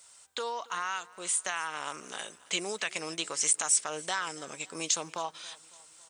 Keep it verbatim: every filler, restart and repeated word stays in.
a questa tenuta che non dico si sta sfaldando, ma che comincia un po'